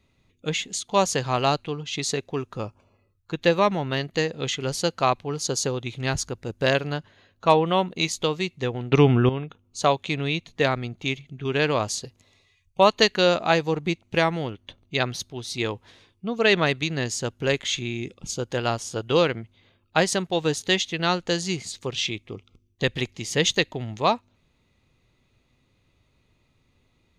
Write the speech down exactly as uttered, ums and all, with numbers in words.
Își scoase halatul și se culcă. Câteva momente își lăsă capul să se odihnească pe pernă, ca un om istovit de un drum lung sau chinuit de amintiri dureroase. Poate că ai vorbit prea mult, i-am spus eu. Nu vrei mai bine să plec și să te las să dormi? Ai să-mi povestești în altă zi sfârșitul. Te plictisește cumva?